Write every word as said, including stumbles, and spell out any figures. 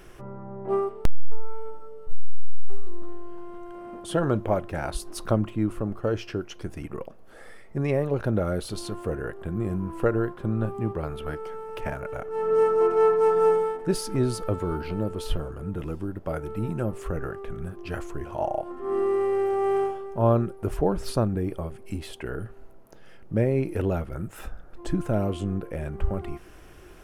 Sermon podcasts come to you from Christ Church Cathedral in the Anglican Diocese of Fredericton in Fredericton, New Brunswick, Canada. This is a version of a sermon delivered by the Dean of Fredericton, Geoffrey Hall. On the fourth Sunday of Easter, May eleventh, two thousand twenty.